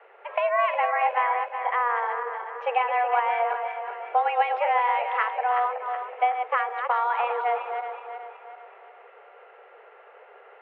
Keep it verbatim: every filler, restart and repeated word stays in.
My favorite memory of us um, together was when we went to the Capitol this past fall and just